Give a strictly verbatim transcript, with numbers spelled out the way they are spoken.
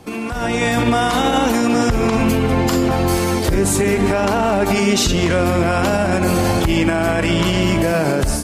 나의 마음은 퇴색하기 싫어하는 이날이 갔어.